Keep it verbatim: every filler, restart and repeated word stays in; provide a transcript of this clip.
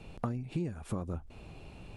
I hear, Father.